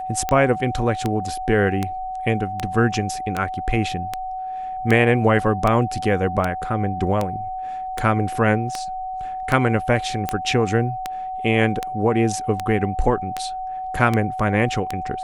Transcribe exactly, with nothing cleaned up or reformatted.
In spite of intellectual disparity and of divergence in occupation, man and wife are bound together by a common dwelling, common friends, common affection for children, and, what is of great importance, common financial interests.